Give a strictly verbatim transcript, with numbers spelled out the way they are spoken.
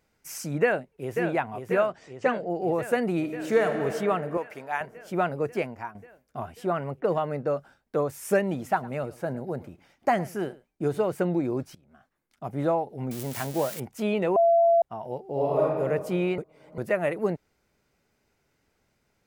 喜乐也是一样啊、哦，比如像我我身体，虽然我希望能够平安，希望能够健康啊、哦，希望你们各方面都都生理上没有任何问题，但是有时候身不由己嘛啊、哦，比如说我们以前谈过，你基因的问题啊，我我有的基因有这样的问题。